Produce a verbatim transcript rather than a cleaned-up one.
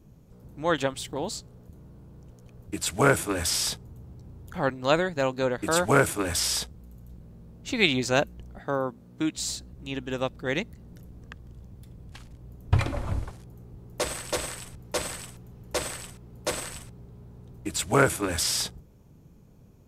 More jump scrolls. It's worthless. Hardened leather, that'll go to her. It's worthless. She could use that. Her boots need a bit of upgrading. It's worthless.